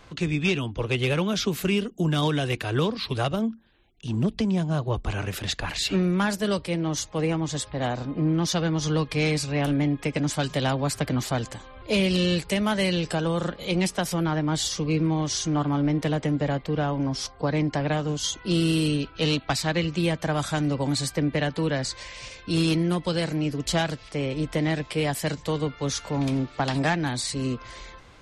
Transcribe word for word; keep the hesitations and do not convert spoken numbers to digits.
que vivieron porque llegaron a sufrir una ola de calor, sudaban y no tenían agua para refrescarse. Más de lo que nos podíamos esperar. No sabemos lo que es realmente que nos falte el agua hasta que nos falta. El tema del calor, en esta zona además subimos normalmente la temperatura a unos cuarenta grados y el pasar el día trabajando con esas temperaturas y no poder ni ducharte y tener que hacer todo pues con palanganas y